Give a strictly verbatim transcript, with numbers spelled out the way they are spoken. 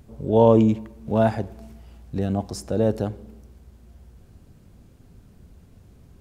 واي واحد اللي هي ناقص تلاتة